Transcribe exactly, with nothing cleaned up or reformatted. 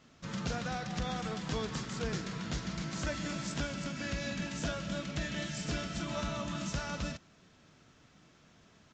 that I can't afford to take. Seconds turn to minutes and the minutes turn to hours. How the